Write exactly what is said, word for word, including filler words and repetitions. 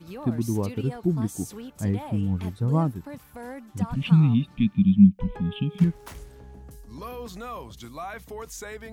прибудувати республіку, а які можуть завадити. Запрещена есть предка размов про философию.